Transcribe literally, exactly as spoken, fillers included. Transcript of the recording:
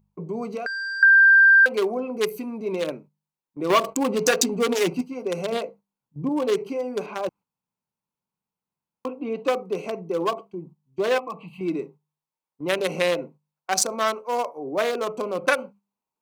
duuja nge wulnge findini en nde waktuuji tati joni e kikiiɗe hee duule keewi haa ɓurɗi toɓde hedde waktu joyaɓo kikiiɗe nyande heen asaman o waylotono tan